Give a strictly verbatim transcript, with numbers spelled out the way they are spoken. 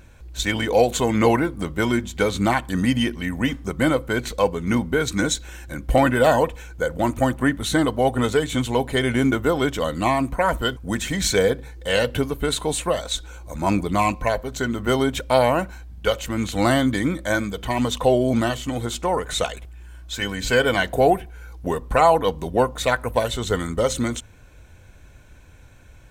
Seeley also noted the village does not immediately reap the benefits of a new business and pointed out that one point three percent of organizations located in the village are nonprofit, which he said add to the fiscal stress. Among the nonprofits in the village are Dutchman's Landing and the Thomas Cole National Historic Site. Seeley said, and I quote, "We're proud of the work, sacrifices, and investments